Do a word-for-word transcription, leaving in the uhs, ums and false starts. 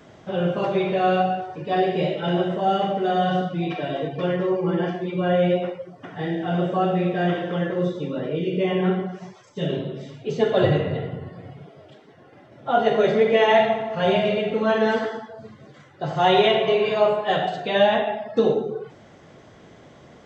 Alpha beta क्या लिखे alpha plus beta equal to minus P by and alpha beta equal to C by, ये लिखे हैं ना। चलो इसमें पहले देखते हैं। अब देखो इसमें क्या है, हायर डिग्री टू है ना, तो हायर डिग्री ऑफ एक्स क्या है टू,